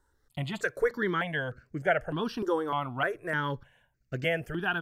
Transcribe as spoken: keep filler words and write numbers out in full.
And just a quick reminder, we've got a promotion going on right now, again, through that